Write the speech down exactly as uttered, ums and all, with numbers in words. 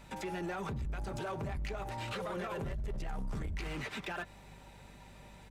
Feeling low, about to blow back up. Here I won't never let the doubt creep in. Gotta